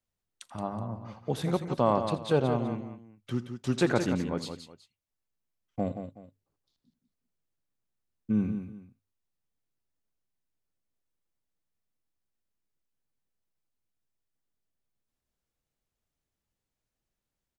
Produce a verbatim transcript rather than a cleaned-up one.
아. 어 생각보다 첫째랑 둘 둘째까지 있는 거지? 어. 음.